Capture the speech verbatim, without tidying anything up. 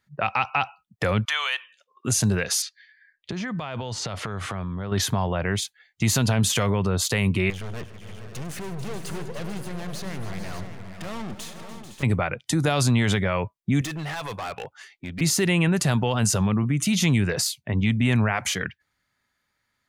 Uh, uh, uh, don't do it. Listen to this. Does your Bible suffer from really small letters? Do you sometimes struggle to stay engaged with it? Do you feel guilt with everything I'm saying right now? Don't. Think about it. two thousand years ago, you didn't have a Bible. You'd be sitting in the temple and someone would be teaching you this, and you'd be enraptured.